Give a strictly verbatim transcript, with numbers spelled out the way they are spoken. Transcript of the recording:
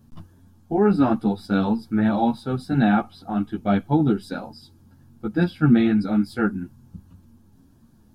Horizontal cells may also synapse onto bipolar cells, but this remains uncertain.